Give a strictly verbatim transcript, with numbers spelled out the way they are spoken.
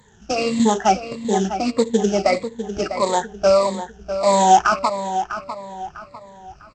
Ok, temos sem possibilidade de circulação, é, a